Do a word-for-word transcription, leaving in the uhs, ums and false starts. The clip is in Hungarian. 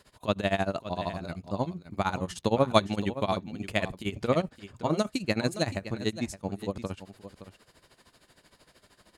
akad el a, nem tudom, várostól, vagy mondjuk a kertjétől, annak igen, ez lehet, hogy egy diszkomfortos.